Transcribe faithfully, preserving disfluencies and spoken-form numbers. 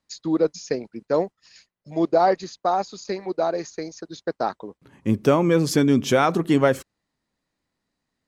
mistura de sempre. Então, mudar de espaço sem mudar a essência do espetáculo. Então, mesmo sendo um teatro, quem vai